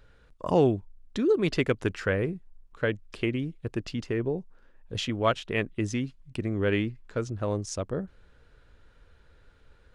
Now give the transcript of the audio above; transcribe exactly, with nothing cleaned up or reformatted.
"Oh, do let me take up the tray," cried Katy at the tea table, as she watched Aunt Izzie getting ready Cousin Helen's supper.